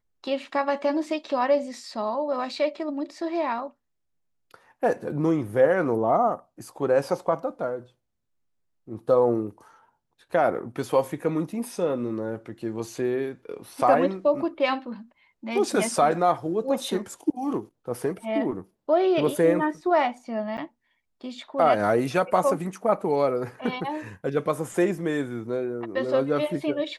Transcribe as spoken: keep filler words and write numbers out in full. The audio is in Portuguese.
Que ficava até não sei que horas de sol. Eu achei aquilo muito surreal. É, no inverno lá, escurece às quatro da tarde. Então, cara, o pessoal fica muito insano, né? Porque você Fica sai, muito pouco tempo, né, você sai nesse na rua, tá útil. sempre escuro. Tá sempre É. escuro. Foi Se você e na entra. Suécia, né? Que escurece Ah, aí já bem passa pouco. vinte e quatro horas, né? É, Aí já passa seis meses, né? a O pessoa negócio já vive assim fica. no